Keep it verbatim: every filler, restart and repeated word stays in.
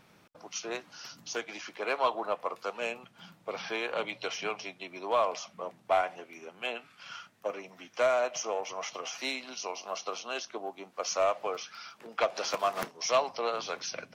Potser sacrificarem algun apartament per fer habitacions individuals, amb bany, evidentment, per invitats, o els nostres fills, o els nostres nets que vulguin passar pues, un cap de setmana amb nosaltres, etcètera.